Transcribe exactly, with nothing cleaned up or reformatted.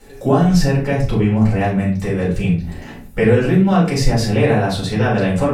cuán cerca estuvimos realmente del fin. Pero el ritmo al que se acelera la sociedad de la información